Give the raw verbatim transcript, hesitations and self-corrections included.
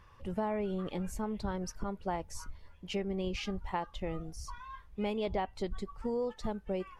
varying and sometimes complex germination patterns, many adapted to cool, temperate